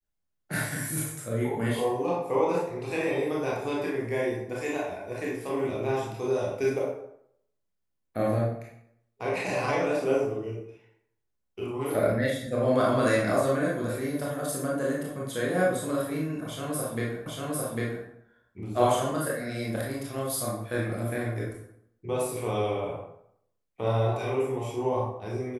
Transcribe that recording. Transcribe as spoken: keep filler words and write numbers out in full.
طيب ماشي. والله فهو داخل، انت متخيل يعني ايه ماده هتاخدها الترم الجاي، داخلها داخل السمر اللي قبلها عشان تاخدها تسبق. اه فاهمك. حاجه حاجه ملهاش لازمه بجد. المهم. فماشي، طب هما هما ده يعني اصغر منك وداخلين يمتحنوا نفس الماده اللي انت كنت شايلها، بس هما داخلين عشان هما صاحبينها عشان هما صاحبينها او بالظبط. عشان هما يعني داخلين يمتحنوها في السمر. حلو، انا فاهم كده. بس ف فهتعملوا في المشروع، عايزين